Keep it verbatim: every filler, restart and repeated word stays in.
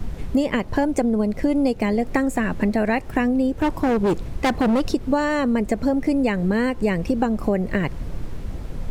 นี่อาจเพิ่มจำนวนขึ้นในการเลือกตั้งสหพันธรัฐครั้งนี้เพราะโควิดแต่ผมไม่คิดว่ามันจะเพิ่มขึ้นอย่างมากอย่างที่บางคนอาจ